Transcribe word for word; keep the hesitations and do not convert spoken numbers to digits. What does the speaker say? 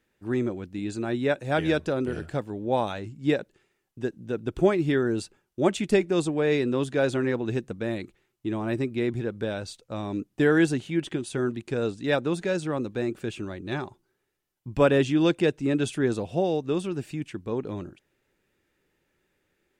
agreement with these, and I yet have yeah, yet to uncover yeah. why. Yet the, the the point here is once you take those away and those guys aren't able to hit the bank, you know, and I think Gabe hit it best, um, there is a huge concern because, yeah, those guys are on the bank fishing right now. But as you look at the industry as a whole, those are the future boat owners.